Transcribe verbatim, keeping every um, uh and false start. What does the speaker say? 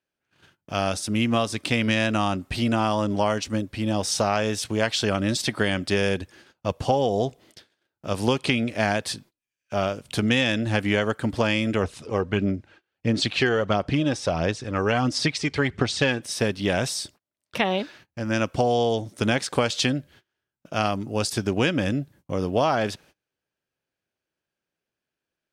Uh, some emails that came in on penile enlargement, penile size. We actually on Instagram did a poll of looking at uh, to men. Have you ever complained or or been insecure about penis size? And around sixty-three percent said yes. Okay. And then a poll. The next question um, was to the women or the wives.